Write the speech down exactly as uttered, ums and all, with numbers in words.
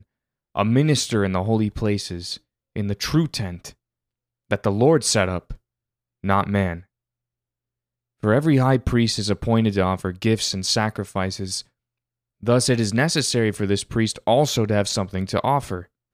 a minister in the holy places, in the true tent, that the Lord set up, not man. For every high priest is appointed to offer gifts and sacrifices. Thus it is necessary for this priest also to have something to offer,